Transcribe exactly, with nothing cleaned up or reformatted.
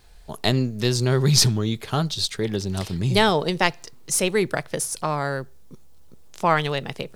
And there's no reason why you can't just treat it as another meal. No, in fact, savory breakfasts are far and away my favorite.